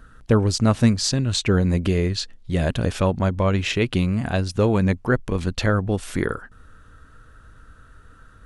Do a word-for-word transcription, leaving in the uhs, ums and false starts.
There was nothing sinister in the gaze, yet I felt my body shaking as though in the grip of a terrible fear.